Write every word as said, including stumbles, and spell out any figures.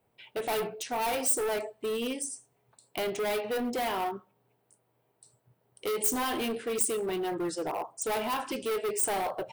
If I try select these and drag them down, it's not increasing my numbers at all. So I have to give Excel a